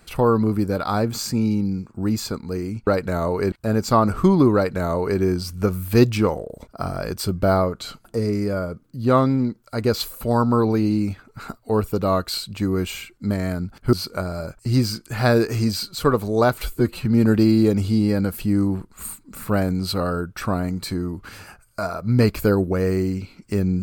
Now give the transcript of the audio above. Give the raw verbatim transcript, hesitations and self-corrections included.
horror movie that I've seen recently right now, it, and it's on Hulu right now. It is The Vigil. Uh, it's about a uh, young, I guess, formerly Orthodox Jewish man who's uh, he's has he's sort of left the community, and he and a few f- friends are trying to uh, make their way in